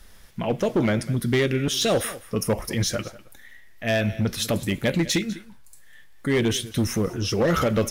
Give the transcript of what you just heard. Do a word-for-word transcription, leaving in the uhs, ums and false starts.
Maar op dat moment moet de beheerder dus zelf dat vocht instellen. En met de stap die ik net liet zien, kun je dus ervoor zorgen dat